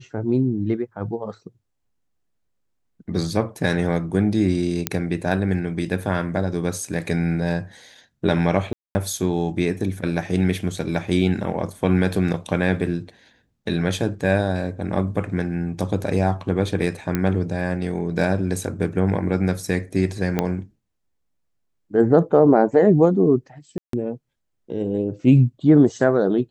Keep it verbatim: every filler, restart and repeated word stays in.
مش فاهمين ليه بيحاربوها اصلا. بالظبط، يعني هو الجندي كان بيتعلم انه بيدافع عن بلده بس، لكن آه، لما راح نفسه بيقتل فلاحين مش مسلحين او اطفال ماتوا من القنابل، المشهد ده كان اكبر من طاقة اي عقل بشري يتحمله ده يعني، وده اللي سبب لهم امراض نفسية كتير زي ما قلنا. بالظبط اه، مع ذلك برضه تحس ان آه، في كتير من الشعب الامريكي